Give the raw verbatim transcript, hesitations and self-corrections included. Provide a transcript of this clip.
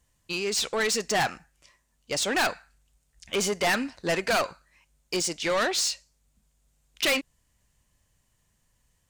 Is or is it them? Yes or no? Is it them? Let it go. Is it yours? Change.